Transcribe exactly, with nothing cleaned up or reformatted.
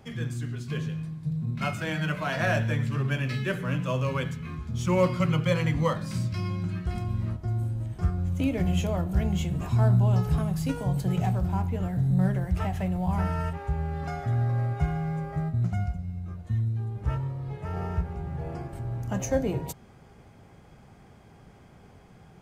in superstition. Not saying that if I had, things would have been any different, although it sure couldn't have been any worse. Theatre du Jour brings you the hard-boiled comic sequel to the ever-popular Murder at Cafe Noir. A tribute